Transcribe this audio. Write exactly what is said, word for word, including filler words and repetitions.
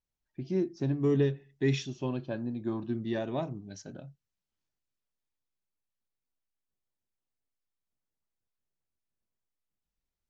Peki senin böyle beş yıl sonra kendini gördüğün bir yer var mı mesela?